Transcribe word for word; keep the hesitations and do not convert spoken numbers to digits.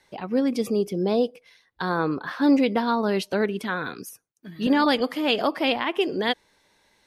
I really just need to make um, one hundred dollars thirty times. Mm-hmm. You know, like, okay, okay, I can, that,